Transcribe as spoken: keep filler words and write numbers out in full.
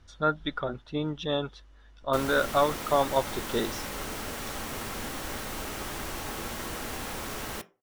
not be contingent on the outcome of the case.